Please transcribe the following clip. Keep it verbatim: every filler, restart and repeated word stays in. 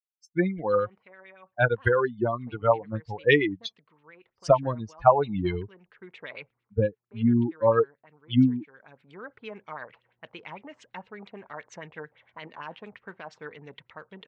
thing where Ontario, at a very young developmental age, someone is telling you that you are you of European art at the Agnes Etherington Art Center and adjunct professor in the Department